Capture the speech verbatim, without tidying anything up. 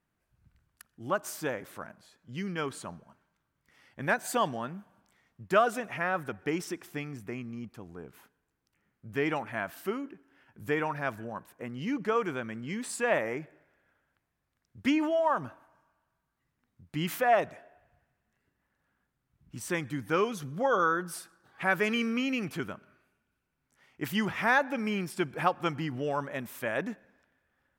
Let's say, friends, you know someone, and that someone doesn't have the basic things they need to live. They don't have food, they don't have warmth. And you go to them and you say, be warm, be fed. He's saying, do those words have any meaning to them? If you had the means to help them be warm and fed,